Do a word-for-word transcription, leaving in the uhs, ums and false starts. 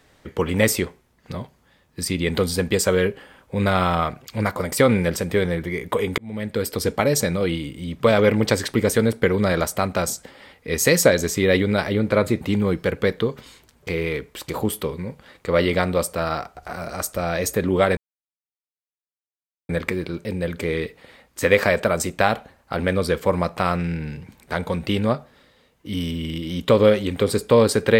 polinesio, ¿no? Es decir, y entonces empieza a haber una, una conexión en el sentido en el que en qué momento esto se parece, ¿no? Y, y puede haber muchas explicaciones, pero una de las tantas es esa, es decir, hay, una, hay un tránsito continuo y perpetuo que, pues, que justo, ¿no? Que va llegando hasta, hasta este lugar en el que, en el que se deja de transitar, al menos de forma tan, tan continua, y, y, todo, y entonces todo ese trecho